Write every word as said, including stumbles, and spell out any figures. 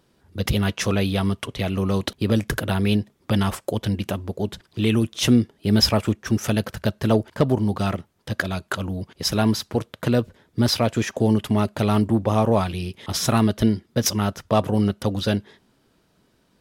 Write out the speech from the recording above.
በጤናቸው ላይ ያመጡት ያለው ለውጥ ይበልጥ ቅዳሜን በናፍቆት እንዲጠብቁት ሌሎችም የመስራቾቹን ፈለግ ተከትለው ከቡድኑ ጋር ተቀላቀሉ። የሰላም ስፖርት ክለብ መስራቾች ከሆኑት መካከል አንዱ ባህሩ አሊ አስር ዓመትን በጽናት በአብሮነት ተጉዘን